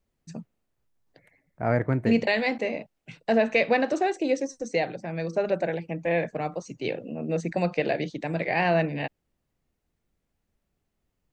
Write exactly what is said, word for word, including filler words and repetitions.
Eso. A ver, cuente. Literalmente, o sea, es que, bueno, tú sabes que yo soy sociable, o sea, me gusta tratar a la gente de forma positiva, no, no soy como que la viejita amargada ni nada.